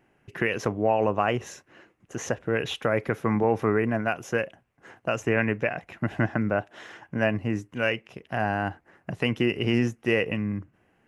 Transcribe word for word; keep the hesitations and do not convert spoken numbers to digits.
He creates a wall of ice to separate Stryker from Wolverine, and that's it. That's the only bit I can remember. And then he's like, uh, I think he, he's dating